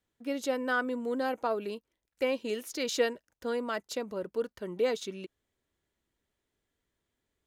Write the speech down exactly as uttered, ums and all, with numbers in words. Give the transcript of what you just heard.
मागीर जेन्ना आमी मुनार पावलीं तें हिल स्टेशन थंय मातशें भरपूर थंडी आशिल्ली.